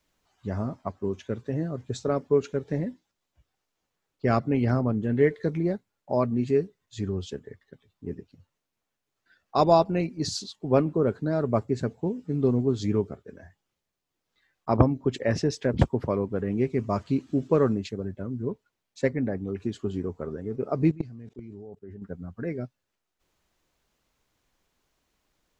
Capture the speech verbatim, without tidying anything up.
यहाँ अप्रोच करते हैं। और किस तरह अप्रोच करते हैं कि आपने यहाँ वन जनरेट कर लिया और नीचे जीरोस जनरेट कर लिया। ये देखिए, अब आपने इस वन को रखना है और बाकी सबको, इन दोनों को जीरो कर देना है। अब हम कुछ ऐसे स्टेप्स को फॉलो करेंगे कि बाकी ऊपर और नीचे वाली टर्म जो सेकंड डायगोनल की, इसको जीरो कर देंगे। तो अभी भी हमें कोई रो ऑपरेशन करना पड़ेगा।